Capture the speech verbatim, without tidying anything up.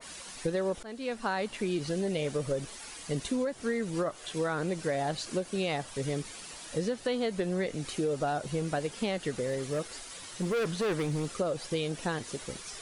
for there were plenty of high trees in the neighborhood, and two or three rooks were on the grass looking after him, as if they had been written to about him by the Canterbury rooks, and were observing him closely in consequence.